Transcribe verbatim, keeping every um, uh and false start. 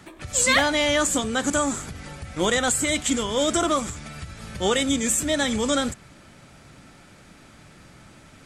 知らねえよそんなこと。俺は正規の大泥棒。俺に盗めないものなんて